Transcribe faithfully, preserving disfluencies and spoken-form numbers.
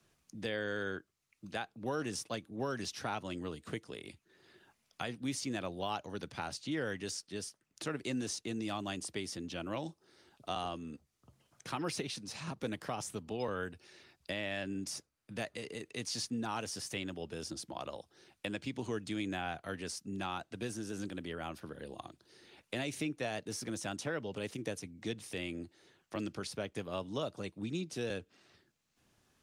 they're that word is like word is traveling really quickly. I we've seen that a lot over the past year, just just sort of in this in the online space in general. Um, conversations happen across the board, and that it, it's just not a sustainable business model. And the people who are doing that are just not, the business isn't going to be around for very long. And I think that this is going to sound terrible, but I think that's a good thing from the perspective of, look, like we need to,